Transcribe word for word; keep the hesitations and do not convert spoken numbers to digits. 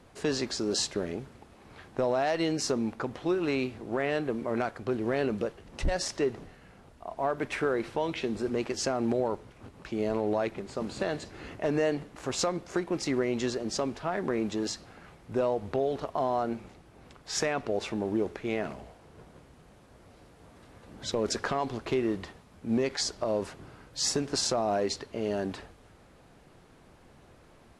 physics of the string. They'll add in some completely random, or not completely random, but tested uh, arbitrary functions that make it sound more piano-like in some sense. And then for some frequency ranges and some time ranges, they'll bolt on samples from a real piano. So it's a complicated mix of synthesized and